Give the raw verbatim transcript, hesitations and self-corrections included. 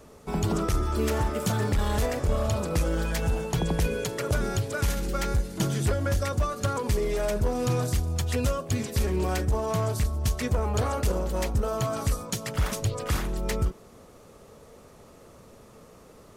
She say make her bust down me, I boss. She no pity my boss. Give am round of applause.